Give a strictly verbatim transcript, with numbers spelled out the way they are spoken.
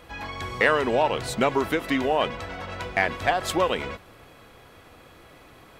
Aaron Wallace, number fifty-one, and Pat Swilling.